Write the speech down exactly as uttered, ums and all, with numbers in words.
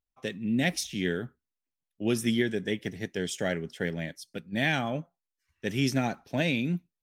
that next year was the year that they could hit their stride with Trey Lance. But now that he's not playing,